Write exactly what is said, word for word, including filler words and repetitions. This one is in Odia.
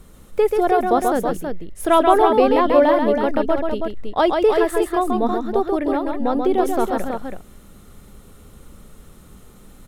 ଗୁପ୍ତେଶ୍ୱର ବସତି ଶ୍ରବଣ ବେଲାଗୋଳା ନିକଟବର୍ତ୍ତୀ ଐତିହାସିକ ମହତ୍ତ୍ୱପୂର୍ଣ୍ଣ ମନ୍ଦିର ସହର।